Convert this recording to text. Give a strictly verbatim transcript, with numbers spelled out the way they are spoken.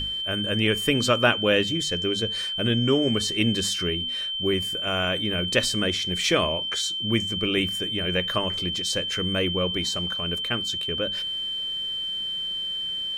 And, and you know, things like that, where, as you said, there was a, an enormous industry with, uh, you know, decimation of sharks with the belief that, you know, their cartilage, et cetera, may well be some kind of cancer cure. But